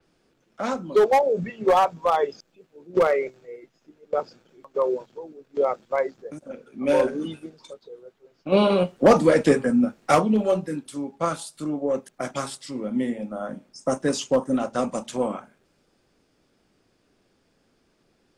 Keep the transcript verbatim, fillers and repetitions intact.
So what would be your advice to people who are in a similar situation? What would you advise them uh, about leaving such a reference? Mm, what do I tell them? I wouldn't want them to pass through what I passed through. I mean, I started squatting at abattoir.